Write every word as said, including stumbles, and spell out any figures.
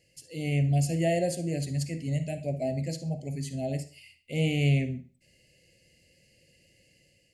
eh, más allá de las obligaciones que tienen tanto académicas como profesionales, eh,